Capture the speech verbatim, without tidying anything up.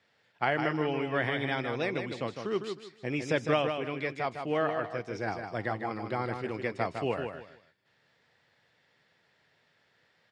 I remember when we were hanging out in Orlando, we saw Troops, and he said, bro, if we don't get top four, Arteta's out. Like, I want him gone if we don't get top four.